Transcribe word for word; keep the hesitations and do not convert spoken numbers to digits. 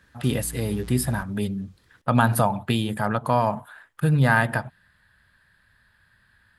พี เอส เอ อยู่ที่สนามบินประมาณสองปีครับแล้วก็เพิ่งย้ายกลับ